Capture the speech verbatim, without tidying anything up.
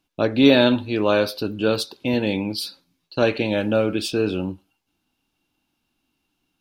Again, he lasted just innings, taking a no decision.